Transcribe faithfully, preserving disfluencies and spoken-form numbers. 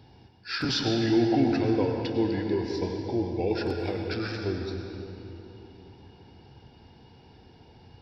是从由共产党脱离的反共保守派知识分子。